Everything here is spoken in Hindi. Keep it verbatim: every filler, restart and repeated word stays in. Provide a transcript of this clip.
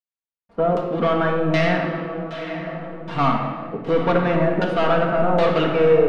सर पूरा नहीं है, हाँ ऊपर में है सर सारा का सारा, और बल्कि